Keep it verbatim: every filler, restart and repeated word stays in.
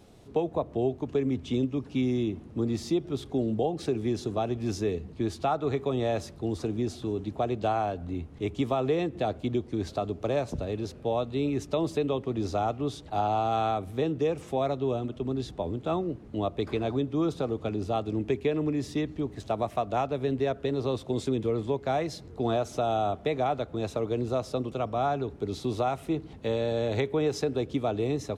pouco a pouco permitindo que municípios com um bom serviço, vale dizer, que o Estado reconhece como um serviço de qualidade, equivalente àquilo que o Estado presta, eles podem, estão sendo autorizados a vender fora do âmbito municipal. Então, uma pequena agroindústria localizada num pequeno município que estava fadada a vender apenas aos consumidores locais, com essa pegada, com essa organização do trabalho pelo SUSAF, é, reconhecendo a equivalência.